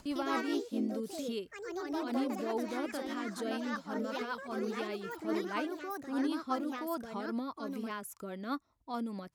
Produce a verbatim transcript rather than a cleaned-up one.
प्रतिवादी हिन्दू थिए अनि बौद्ध तथा जैन धर्मका अनुयायीहरूलाई उनीहरूको धर्म अभ्यास गर्न अनुमति